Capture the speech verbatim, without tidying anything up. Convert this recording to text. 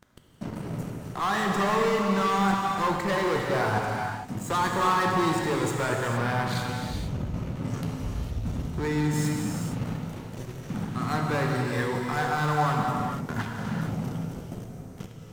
I am totally not okay with that. Sakurai, please give us back our match. Please. I'm begging you. I, I don't want...